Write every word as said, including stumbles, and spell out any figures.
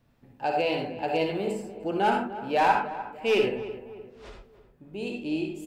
Again, again means पुनः या फिर। B E